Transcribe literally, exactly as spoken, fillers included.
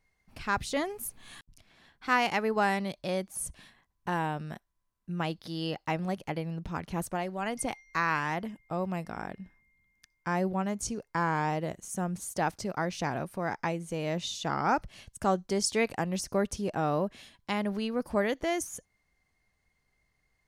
captions. Hi, everyone. It's um, Mikey. I'm like editing the podcast, but I wanted to add, oh my God. I wanted to add some stuff to our shadow for Isaiah's shop. It's called District underscore T O. And we recorded this